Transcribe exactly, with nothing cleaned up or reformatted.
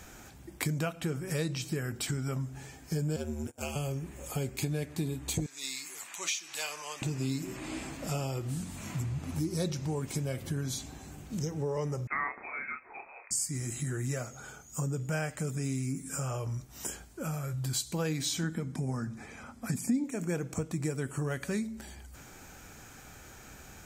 conductive edge there to them, and then uh, I connected it to the, pushed it down onto the, uh, the, the edge board connectors that were on the, see it here, yeah, on the back of the um, uh, display circuit board. I think I've got it put together correctly.